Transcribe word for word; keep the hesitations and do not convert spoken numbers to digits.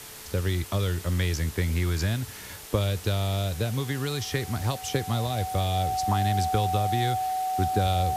every other amazing thing he was in. But uh, that movie really shaped my, helped shape my life. Uh, it's, my name is Bill W. With, uh,